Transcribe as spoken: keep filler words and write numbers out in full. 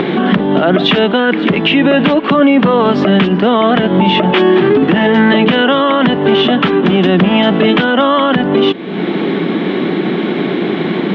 هر چقدر یکی به دو کنی باز دلدارت میشه، دل نگرانت میشه، میره میاد بیقرارت میشه.